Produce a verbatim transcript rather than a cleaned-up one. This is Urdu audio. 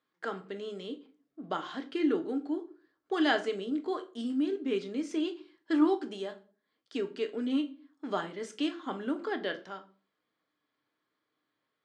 کمپنی نے باہر کے لوگوں کو ملازمین کو ای میل بھیجنے سے روک دیا کیونکہ انہیں وائرس کے حملوں کا ڈر تھا۔